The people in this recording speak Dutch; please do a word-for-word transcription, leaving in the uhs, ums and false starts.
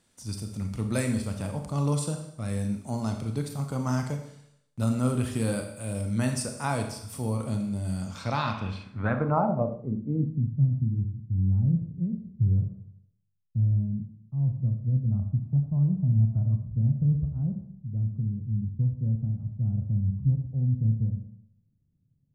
Dus dat er een probleem is wat jij op kan lossen, waar je een online product van kan maken. Dan nodig je uh, mensen uit voor een uh, gratis webinar, wat in eerste instantie dus live is. Ja. En als dat webinar succesvol is en je hebt daar ook verkopen uit, dan kun je in de software kan je als het ware gewoon een knop omzetten